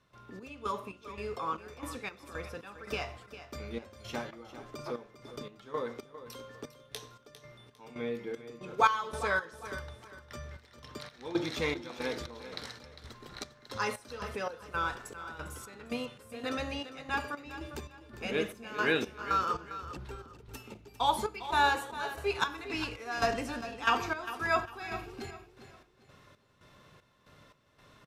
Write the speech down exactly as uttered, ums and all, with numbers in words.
we will feature you on your Instagram story, so don't forget. Yeah, shout you out. So, enjoy. Homemade dirty chocolate. Wow, sir. What would you change on the next one? I still feel it's not uh, cinnamon cinnamony enough for me, and really? It's not. Really? Um, also, because let's be, I'm gonna be. Uh, these are the outros real quick.